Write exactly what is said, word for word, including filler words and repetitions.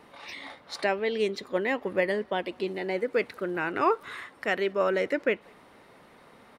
Stove వెలిగించుకొని ఒక వెడల్పాటి గిన్నె అనేది పెట్టుకున్నాను. కర్రీ బౌల్ అయితే పెట్